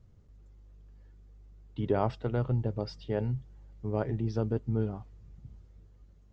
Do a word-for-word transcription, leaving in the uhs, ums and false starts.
Die Darstellerin der Bastienne war Elisabeth Müller.